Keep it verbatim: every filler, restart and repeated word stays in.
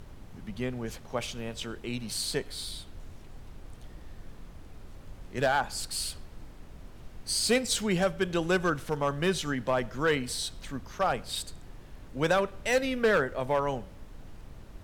We begin with question and answer eighty-six. It asks, since we have been delivered from our misery by grace through Christ, without any merit of our own,